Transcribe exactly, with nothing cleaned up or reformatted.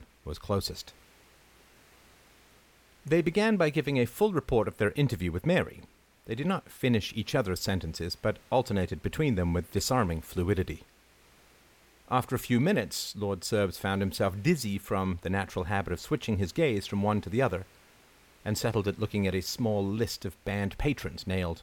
was closest. They began by giving a full report of their interview with Mary. They did not finish each other's sentences, but alternated between them with disarming fluidity. After a few minutes, Lord Serbs found himself dizzy from the natural habit of switching his gaze from one to the other, and settled at looking at a small list of band patrons nailed